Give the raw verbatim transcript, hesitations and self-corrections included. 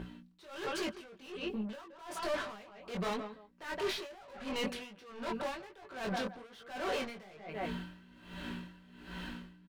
চলচ্চিত্রটি ব্লকবাস্টার হয় এবং তাকে সেরা অভিনেত্রীর জন্য কর্ণাটক রাজ্য পুরস্কারও এনে দেয়।